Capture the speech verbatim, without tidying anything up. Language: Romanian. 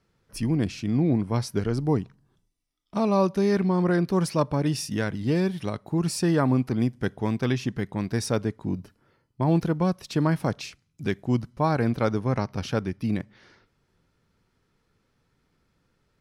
acțiune și nu un vas de război. Alaltăieri m-am reîntors la Paris, iar ieri, la curse, i-am întâlnit pe contele și pe contesa de Cud. M-au întrebat ce mai faci. De Cud pare într-adevăr atașat de tine.